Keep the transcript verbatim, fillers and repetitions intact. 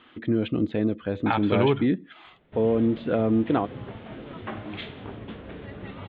Knirschen und Zähnepressen zum Absolut. Beispiel. Und ähm, genau.